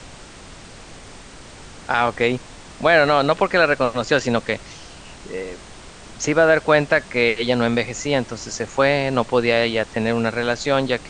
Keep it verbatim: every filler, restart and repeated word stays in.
Ah, ok. Bueno, no, no porque la reconoció, sino que eh, se iba a dar cuenta que ella no envejecía, entonces se fue, no podía ella tener una relación ya que